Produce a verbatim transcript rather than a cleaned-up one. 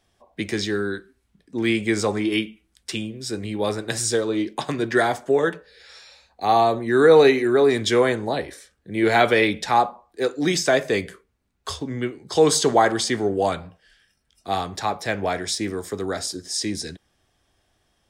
because your league is only eight teams and he wasn't necessarily on the draft board, um, you're really you're really enjoying life. And you have a top, at least I think, cl- close to wide receiver one, um, top ten wide receiver for the rest of the season.